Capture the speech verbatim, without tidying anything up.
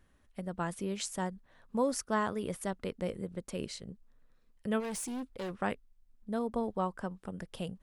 And the vazir's son most gladly accepted the invitation, and received a right noble welcome from the king.